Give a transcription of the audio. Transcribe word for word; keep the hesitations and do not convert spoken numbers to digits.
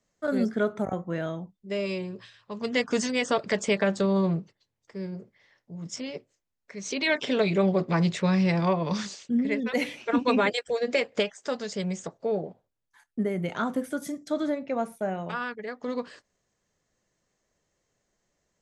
음 그래서 그렇더라고요. 네. 어 근데 그중에서 그러니까 제가 좀 그 뭐지? 그 시리얼 킬러 이런 것 많이 좋아해요. 그래서 음 네. 그런 거 많이 보는데 덱스터도 재밌었고 네네. 아 덱스터 진 저도 재밌게 봤어요. 아 그래요? 그리고